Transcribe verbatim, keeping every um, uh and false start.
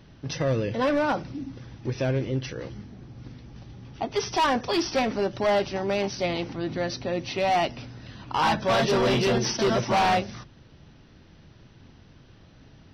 I'm Charlie. And I'm Rob. Without an intro. At this time, please stand for the pledge and remain standing for the dress code check. I pledge allegiance to the flag